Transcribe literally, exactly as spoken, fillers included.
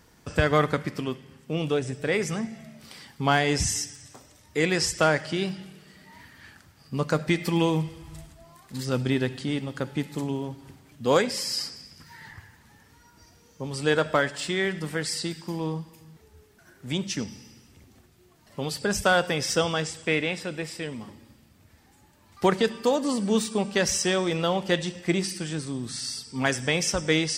Até agora o capítulo um, dois e três, né? Mas ele está aqui no capítulo, vamos abrir aqui no capítulo dois. Vamos ler a partir do versículo vinte e um. Vamos prestar atenção na experiência desse irmão. Porque todos buscam o que é seu e não o que é de Cristo Jesus, mas bem sabeis